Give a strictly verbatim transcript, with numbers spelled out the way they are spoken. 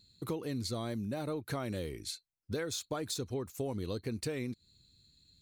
enzyme nattokinase. Their spike support formula contains